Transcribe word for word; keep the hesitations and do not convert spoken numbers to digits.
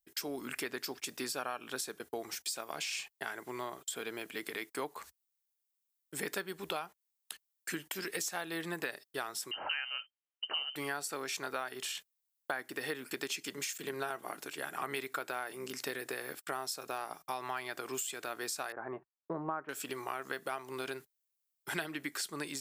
çoğu ülkede çok ciddi zararlara sebep olmuş bir savaş. Yani bunu söylemeye bile gerek yok. Ve tabii bu da kültür eserlerine de yansımış. Dünya Savaşı'na dair belki de her ülkede çekilmiş filmler vardır. Yani Amerika'da, İngiltere'de, Fransa'da, Almanya'da, Rusya'da vesaire. Hani onlarca film var ve ben bunların önemli bir kısmını izledim.